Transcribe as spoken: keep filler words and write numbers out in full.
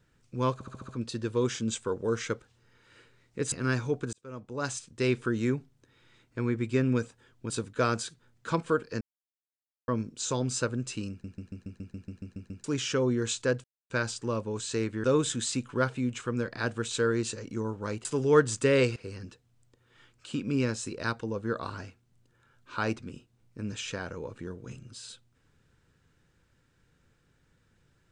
Welcome to Devotions for Worship. It's and I hope it's been a blessed day for you. And we begin with words of God's comfort and from Psalm seventeen. Please show your steadfast love, O Savior, those who seek refuge from their adversaries at your right. It's the Lord's day, and keep me as the apple of your eye. Hide me in the shadow of your wings.